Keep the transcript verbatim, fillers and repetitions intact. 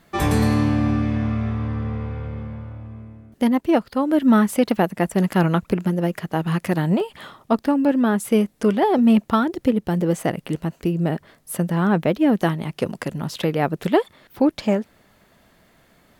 දැන් අපි ඔක්තෝබර් මාසයට වැදගත් වෙන කරුණක් පිළිබඳවයි කතා බහ කරන්නේ. ඔක්තෝබර් මාසය තුළ මේ පාද පිළිබඳව සැලකිලිමත් වීම සඳහා වැඩි අවධානයක් යොමු කරන ඕස්ට්‍රේලියාව තුළ ෆුට් හෙල්ත්